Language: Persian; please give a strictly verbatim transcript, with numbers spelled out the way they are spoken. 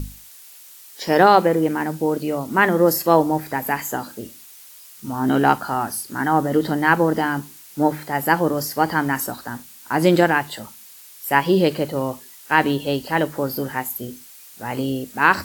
چرا آبروی منو بردی و منو رسوا و مفتضح ساختی؟ مانولاکاس، من آبروتو نبردم، مفتضح و رسواتم نساختم. از اینجا رد شو. صحیحه که تو قوی هیکل و پرزور هستی، ولی بخت